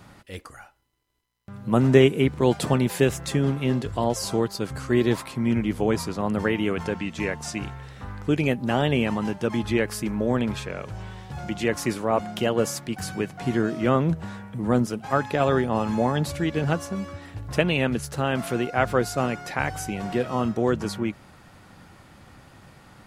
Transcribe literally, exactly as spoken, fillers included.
Acra. Monday, April twenty-fifth, tune into all sorts of creative community voices on the radio at W G X C, including at nine a.m. on the W G X C Morning Show. W G X C's Rob Gellis speaks with Peter Young, who runs an art gallery on Warren Street in Hudson. ten a.m. it's time for the Afrosonic Taxi, and get on board this week.